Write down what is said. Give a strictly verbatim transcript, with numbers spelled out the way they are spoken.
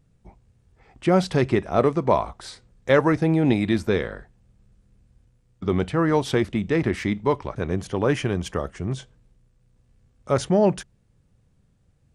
Just take it out of the box. Everything you need is there. The Material Safety Data Sheet booklet and installation instructions, a small